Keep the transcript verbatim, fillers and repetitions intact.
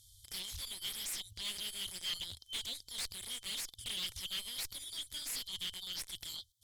Conoce lugares en Padre de Redano, adultos corridos relacionados con una intensa vida doméstica.